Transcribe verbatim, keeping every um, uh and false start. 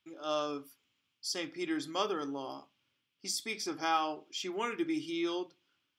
of Saint Peter's mother-in-law. He speaks of how she wanted to be healed,